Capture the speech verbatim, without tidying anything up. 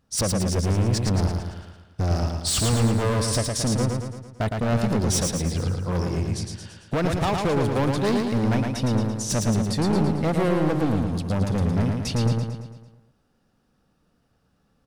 seventies, eighties, kind of uh, swinging girl sex symbol back then. I think it was seventies or early eighties. Gwyneth Paltrow was born today in nineteen seventy-two, and Avril Lavigne was born today in nineteen